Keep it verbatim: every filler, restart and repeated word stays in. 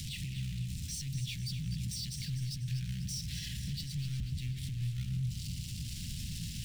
signatures on it. It's just colors and patterns, which is what I would do for um,